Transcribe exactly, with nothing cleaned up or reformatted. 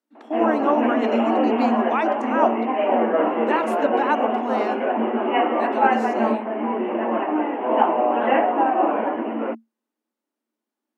pouring over and the enemy being wiped out. That's the battle plan that God is saying.